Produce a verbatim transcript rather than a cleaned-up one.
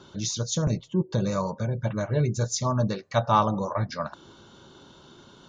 registrazione di tutte le opere per la realizzazione del catalogo regionale.